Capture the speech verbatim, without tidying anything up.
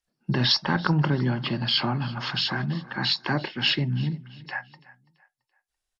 Destaca un rellotge de sol a la façana que ha estat recentment pintat.